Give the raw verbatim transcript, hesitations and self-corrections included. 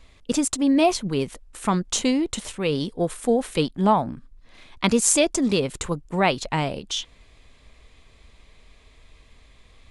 It is to be met with from two to three or four feet long, and is said to live to a great age.